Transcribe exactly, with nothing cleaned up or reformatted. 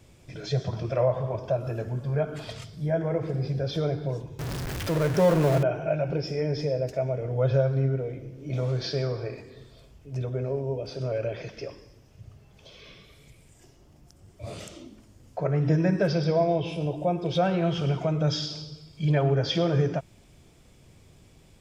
Gracias por tu trabajo constante en la cultura. Y Álvaro, felicitaciones por tu retorno a la, a la presidencia de la Cámara Uruguaya del Libro y, y los deseos de, de lo que no dudo va a ser una gran gestión. Con la intendenta ya llevamos unos cuantos años, unas cuantas inauguraciones de esta